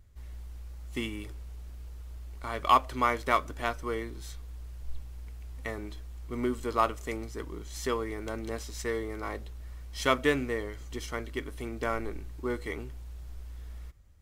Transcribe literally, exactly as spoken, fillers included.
the I've optimized out the pathways and removed a lot of things that were silly and unnecessary and I'd shoved in there just trying to get the thing done and working.